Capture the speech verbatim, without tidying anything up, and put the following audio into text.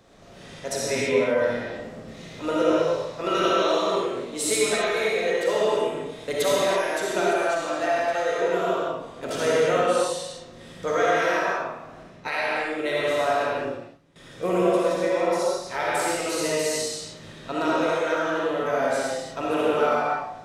That's a big word. I'm a little, I'm a little alone. You see, when I came here, they told me, they told me I had two guys on my back, play Uno and play Ghost. But right now, I haven't even been able to find them. Uno was with me once, I haven't seen them since. I'm not waiting around anymore, guys. I'm gonna go out.